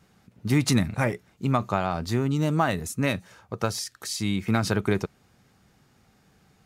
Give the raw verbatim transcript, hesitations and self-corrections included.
じゅういちねん、はい、今からじゅうにねんまえですね。私フィナンシャルクレート